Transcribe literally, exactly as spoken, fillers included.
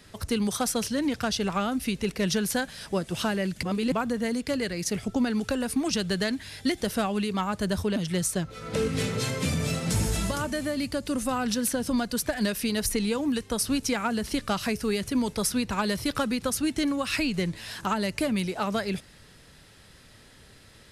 وقت المخصص للنقاش العام في تلك الجلسة، وتحال الكلام بعد ذلك لرئيس الحكومة المكلف مجددا للتفاعل مع تدخل المجلس. بعد ذلك ترفع الجلسة ثم تستأنف في نفس اليوم للتصويت على الثقة، حيث يتم التصويت على الثقة بتصويت وحيد على كامل أعضاء الحكومة.